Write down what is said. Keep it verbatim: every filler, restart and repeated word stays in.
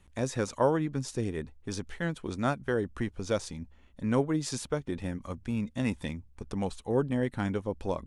As has already been stated, his appearance was not very prepossessing, and nobody suspected him of being anything but the most ordinary kind of a plug.